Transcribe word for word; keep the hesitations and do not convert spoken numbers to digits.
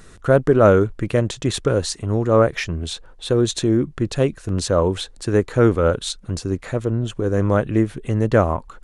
crowd below began to disperse in all directions, so as to betake themselves to their coverts and to the caverns where they might live in the dark.